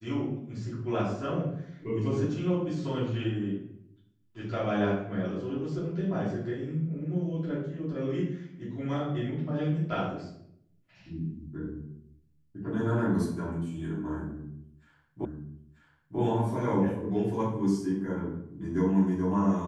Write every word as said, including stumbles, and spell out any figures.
em circulação e você Uhum. tinha opções de, de trabalhar com elas. Hoje você não tem mais, você tem uma ou outra aqui, outra ali e com uma e muito mais limitadas. Uhum. E também não é um negócio que dá muito dinheiro mais, né? Bom, Rafael, É, foi bom falar com você, cara. Me deu uma, me deu uma